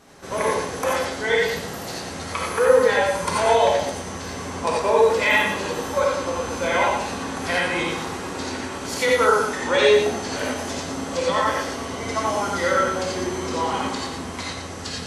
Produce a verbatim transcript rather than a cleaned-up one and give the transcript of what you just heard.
Raise his arm, come over here.